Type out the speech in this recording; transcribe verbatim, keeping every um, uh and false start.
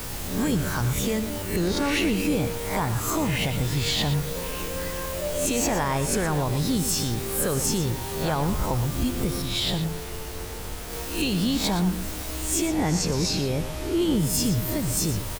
为航天得朝日月感浩然的一生。接下来就让我们一起走进姚宏斌的一生。第一章：艰难求学，历尽奋进。